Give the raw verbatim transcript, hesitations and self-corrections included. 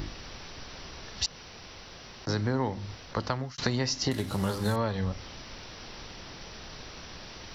Заберу, потому что я с телеком разговариваю.